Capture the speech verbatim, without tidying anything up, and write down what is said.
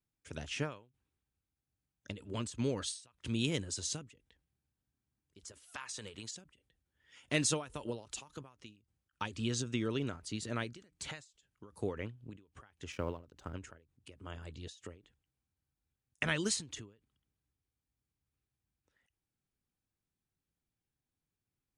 for that show, and it once more sucked me in as a subject. It's a fascinating subject. And so I thought, well, I'll talk about the ideas of the early Nazis, and I did a test recording. We do a practice show a lot of the time, try to get my ideas straight. And I listened to it.